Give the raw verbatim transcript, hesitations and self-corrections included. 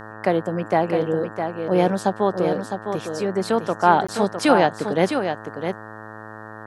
っかりと見てあげる親のサポートって必要でしょとか、そっちをやってくれ